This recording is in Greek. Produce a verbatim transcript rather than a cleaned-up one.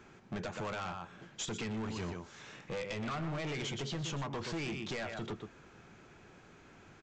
μεταφορά στο καινούργιο. Ε, ενώ αν μου έλεγες ότι έχει ενσωματωθεί και αυτό το, το